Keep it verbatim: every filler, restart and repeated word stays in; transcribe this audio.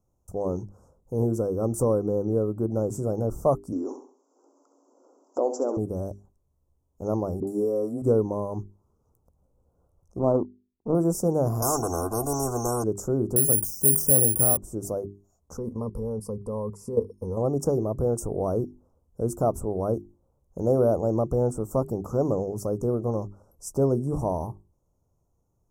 one. And he was like, I'm sorry, ma'am, you have a good night. She's like, no, fuck you. Don't tell me that. And I'm like, yeah, you go, Mom. Like, we were just sitting there hounding her. They didn't even know the truth. There's like six, seven cops just like treating my parents like dog shit. And let me tell you, my parents were white. Those cops were white. And they were acting like my parents were fucking criminals. Like they were gonna steal a U-Haul.